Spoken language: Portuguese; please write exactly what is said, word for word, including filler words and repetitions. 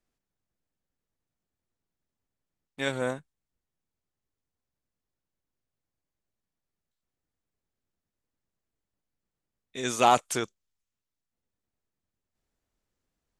Aham. Exato.